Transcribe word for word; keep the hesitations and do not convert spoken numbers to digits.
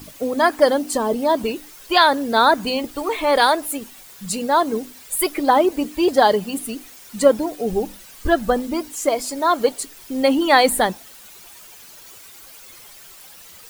ਉਹਨਾਂ ਕਰਮਚਾਰੀਆਂ ਦੇ ਧਿਆਨ ਨਾ ਦੇਣ ਤੋਂ ਹੈਰਾਨ ਸੀ ਜਿਨ੍ਹਾਂ ਨੂੰ ਸਿਖਲਾਈ ਦਿੱਤੀ ਜਾ ਰਹੀ ਸੀ ਜਦੋਂ ਉਹ ਪ੍ਰਬੰਧਿਤ ਸੈਸ਼ਨਾਂ ਵਿੱਚ ਨਹੀਂ ਆਏ ਸਨ।